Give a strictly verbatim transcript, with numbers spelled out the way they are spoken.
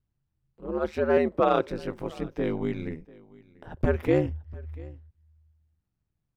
Non lascerei in pace se fossi te, Willy. Perché?